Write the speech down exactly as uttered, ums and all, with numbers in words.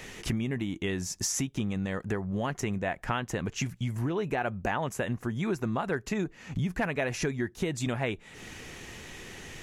community is seeking and they're they're wanting that content. But you've you've really got to balance that. And for you as the mother too, you've kind of got to show your kids, you know, hey,